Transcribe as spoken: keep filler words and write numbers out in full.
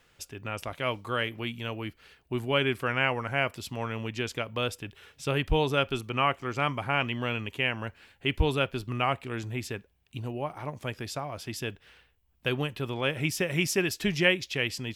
And I was like, oh, great. We, you know, we've, we've waited for an hour and a half this morning and we just got busted. So he pulls up his binoculars. I'm behind him running the camera. He pulls up his binoculars and he said, you know what? I don't think they saw us. He said, they went to the left. He said, he said, it's two Jakes chasing these.